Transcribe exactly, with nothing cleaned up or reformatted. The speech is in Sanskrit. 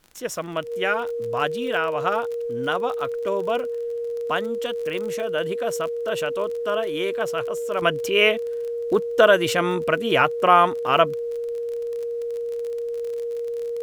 तस्य सम्मत्या बाजीरावः नव अक्टोबर् पञ्चत्रिंशदधिकसप्तशतोत्तरएकसहस्रमध्ये उत्तरदिशं प्रति यात्राम् आरब्धवान्।